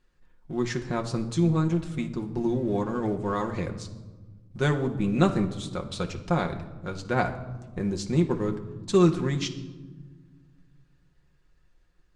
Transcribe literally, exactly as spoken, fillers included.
We should have some two hundred feet of blue water over our heads. There would be nothing to stop such a tide as that in this neighborhood till it reached